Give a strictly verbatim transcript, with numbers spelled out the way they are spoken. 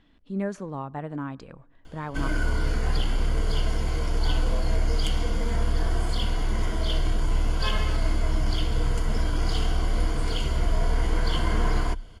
He knows the law better than I do, but I will not.